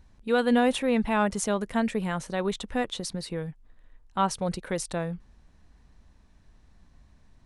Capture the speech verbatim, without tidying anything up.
You are the notary empowered to sell the country house that I wish to purchase, monsieur? Asked Monte Cristo.